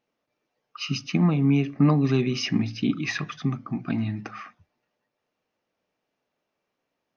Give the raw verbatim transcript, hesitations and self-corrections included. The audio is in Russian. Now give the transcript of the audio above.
Система имеет много зависимостей и собственных компонентов